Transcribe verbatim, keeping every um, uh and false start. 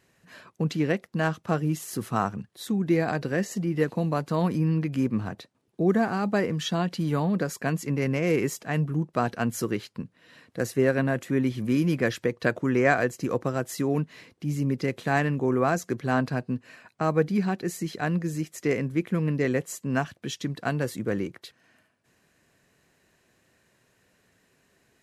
und direkt nach Paris zu fahren, zu der Adresse, die der Combattant ihnen gegeben hat. Oder aber im Châtillon, das ganz in der Nähe ist, ein Blutbad anzurichten. Das wäre natürlich weniger spektakulär als die Operation, die sie mit der kleinen Gauloise geplant hatten, aber die hat es sich angesichts der Entwicklungen der letzten Nacht bestimmt anders überlegt.